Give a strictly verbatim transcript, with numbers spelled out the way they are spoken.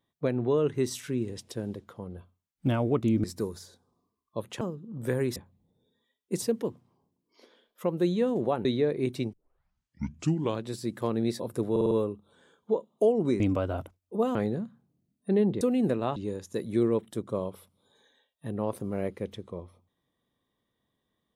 when world history has turned a corner. Now, what do you mean? Those of China. Very It's simple. From the year one to the year eighteen, the two largest economies of the world were always... What do you mean by that? Well, China and India. It's only in the last years that Europe took off and North America took off.